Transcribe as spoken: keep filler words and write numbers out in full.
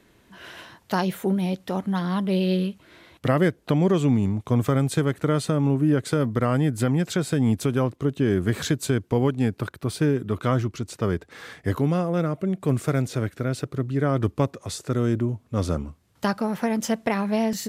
Tajfuny, tornády. Právě tomu rozumím. Konferenci, ve které se mluví, jak se bránit zemětřesení, co dělat proti vichřici, povodni, tak to si dokážu představit. Jakou má ale náplň konference, ve které se probírá dopad asteroidu na Zem? Ta konference právě